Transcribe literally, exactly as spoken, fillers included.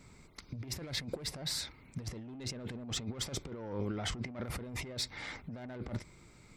Vistas las encuestas, desde el lunes ya no tenemos encuestas, pero las últimas referencias dan al partido